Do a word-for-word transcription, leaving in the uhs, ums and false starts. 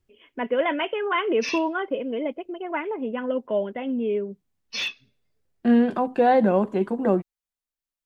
Mà kiểu là mấy cái quán địa phương á thì em nghĩ là chắc mấy cái quán đó thì dân local người ta ăn nhiều. Ừ, ok, được, chị cũng được.